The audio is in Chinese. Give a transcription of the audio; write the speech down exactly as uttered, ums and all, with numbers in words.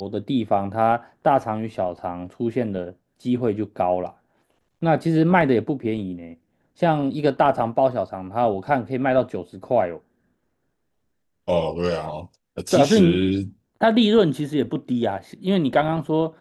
的地方，它大肠与小肠出现的机会就高了。那其实卖的也不便宜呢，像一个大肠包小肠，它我看可以卖到九十块哦。哦，对啊，其实它利润其实也不低啊，因为你刚刚说